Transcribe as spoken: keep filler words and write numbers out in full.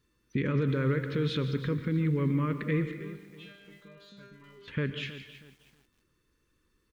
The other directors of the company were Mark Avery, Hedge.